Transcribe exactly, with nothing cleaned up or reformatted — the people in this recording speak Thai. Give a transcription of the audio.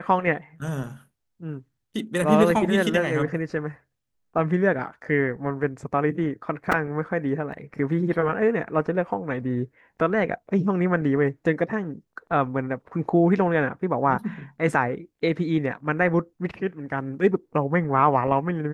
ห้องเนี่ยอ่าอืมพี่เวลาเราพี่เลือกห้องพี่เลยคิดว่าจะเลือกเอคิดยังไงครับวิคณิตใช่ไหมตอนพี่เลือกอ่ะคือมันเป็นสตอรี่ที่ค่อนข้างไม่ค่อยดีเท่าไหร่คือพี่คิดประมาณเออเนี่ยเราจะเลือกห้องไหนดีตอนแรกอ่ะไอ้ยห้องนี้มันดีเว้ยจนกระทั่งเออเหมือนแบบคุณครูที่โรงเรียนอ่ะพี่บอกว่าไอ้สาย เอ พี อี เนี่ยมันได้วุฒิวิทย์คณิตเหมือนกันเอ้ยแบบเราแม่งว้าวว่ะเราไม่